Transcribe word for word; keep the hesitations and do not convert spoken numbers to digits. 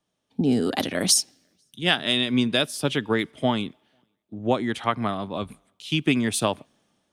new editors. Yeah, and I mean, that's such a great point, what you're talking about, of, of keeping yourself